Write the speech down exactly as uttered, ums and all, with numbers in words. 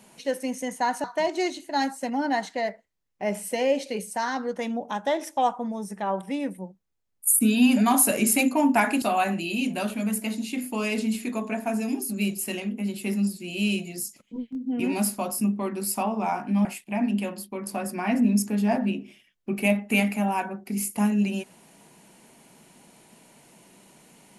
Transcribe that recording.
assim, sensacional. Até dias de finais de semana, acho que é, é sexta e sábado, tem, mu- até eles colocam música ao vivo. Sim, nossa, e sem contar que só ali, da última vez que a gente foi, a gente ficou para fazer uns vídeos. Você lembra que a gente fez uns vídeos e Uhum. umas fotos no pôr do sol lá? Não, acho para mim que é um dos pôr do sóis mais lindos que eu já vi, porque tem aquela água cristalina.